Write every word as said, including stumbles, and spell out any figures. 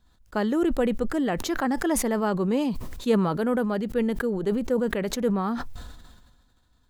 கல்லூரி படிப்புக்கு லட்சக்கணக்குல செலவாகுமே, என் மகனோட மதிப்பெண்ணுக்கு உதவித்தொகை கிடைச்சிடுமா?